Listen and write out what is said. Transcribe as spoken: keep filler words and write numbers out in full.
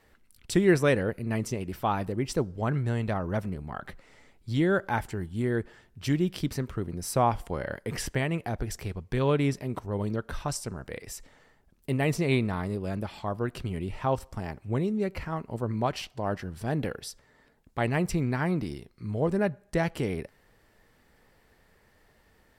Two years later, in nineteen eighty-five, they reached the one million dollars revenue mark. Year after year, Judy keeps improving the software, expanding Epic's capabilities, and growing their customer base. In nineteen eighty-nine, they land the Harvard Community Health Plan, winning the account over much larger vendors. By nineteen ninety, more than a decade